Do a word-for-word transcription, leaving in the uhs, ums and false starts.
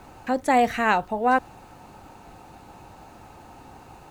เข้าใจค่ะ เพราะว่า